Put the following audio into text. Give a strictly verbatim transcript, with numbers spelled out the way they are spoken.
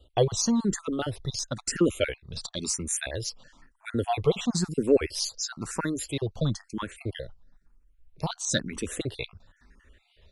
"I was singing to the mouthpiece of a telephone," Mister Edison says, "and the vibrations of the voice sent the fine steel pointer to my finger. That set me to thinking.